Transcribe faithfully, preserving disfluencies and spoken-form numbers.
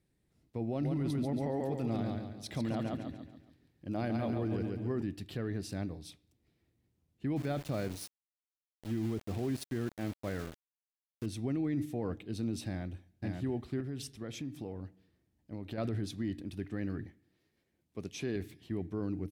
But one who is more powerful than I is coming after me, and I am not worthy, worthy to carry his sandals. He will baptize you with the Holy Spirit and fire. His winnowing fork is in his hand, and he will clear his threshing floor and will gather his wheat into the granary, but the chaff he will burn with